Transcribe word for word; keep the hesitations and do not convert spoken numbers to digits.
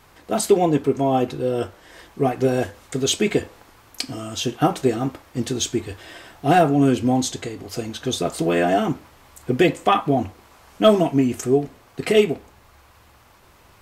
That's the one they provide uh, right there for the speaker. Uh, so out of the amp into the speaker. I have one of those monster cable things because that's the way I am. A big fat one. No, not me, fool. The cable.